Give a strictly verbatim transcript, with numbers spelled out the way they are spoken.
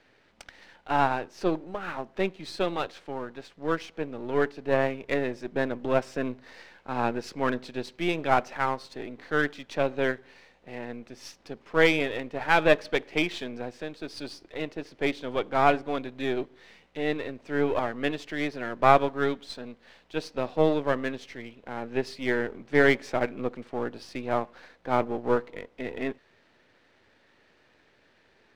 Uh, so, wow, thank you so much for just worshiping the Lord today. It has been a blessing uh, this morning to just be in God's house, to encourage each other, and to, to pray and, and to have expectations. I sense this just anticipation of what God is going to do in and through our ministries and our Bible groups and just the whole of our ministry uh, this year. I'm very excited and looking forward to see how God will work in, in